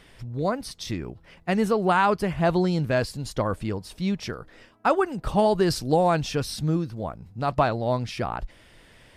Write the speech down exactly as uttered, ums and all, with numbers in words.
wants to and is allowed to heavily invest in Starfield's future. I wouldn't call this launch a smooth one, not by a long shot.